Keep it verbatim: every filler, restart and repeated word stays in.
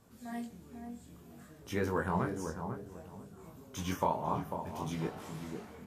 Nine. Nine. Did you guys wear helmets? Did you wear helmets? Did you fall off? Did you get? Did you get?